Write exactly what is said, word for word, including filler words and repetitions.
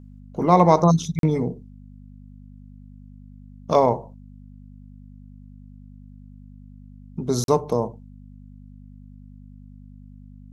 كلها على بعضها عشرين يوم. اه بالظبط اه.